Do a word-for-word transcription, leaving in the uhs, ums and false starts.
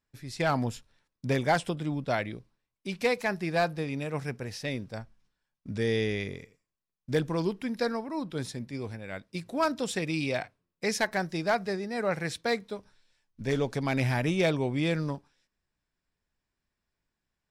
beneficiamos del gasto tributario y qué cantidad de dinero representa de, del Producto Interno Bruto en sentido general. ¿Y cuánto sería esa cantidad de dinero al respecto de lo que manejaría el gobierno